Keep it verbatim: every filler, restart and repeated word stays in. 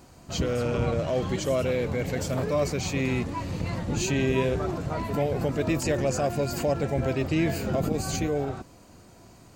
Au picioare perfect sănătoasă și și competiția, clasa a fost foarte competitiv, a fost și o